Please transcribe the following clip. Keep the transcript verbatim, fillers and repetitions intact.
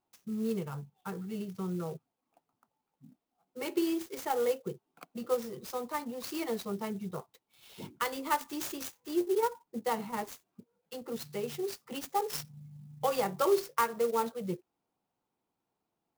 mineral. I really don't know. Maybe it's, it's a liquid, because sometimes you see it and sometimes you don't. And it has this stevia that has incrustations, crystals. Oh yeah, those are the ones with the